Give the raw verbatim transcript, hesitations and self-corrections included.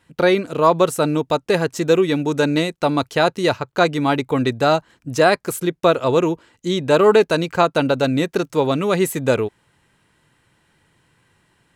Train robbers ಅನ್ನು ಪತ್ತೆಹಚ್ಚಿದರು ಎಂಬುದನ್ನೇ ತಮ್ಮ ಖ್ಯಾತಿಯ ಹಕ್ಕಾಗಿ ಮಾಡಿಕೊಂಡಿದ್ದ ಜ್ಯಾಕ್ ಸ್ಲಿಪ್ಪರ್ ಅವರು ಈ ದರೋಡೆ ತನಿಖಾ ತಂಡದ ನೇತೃತ್ವವನ್ನು ವಹಿಸಿದ್ದರು.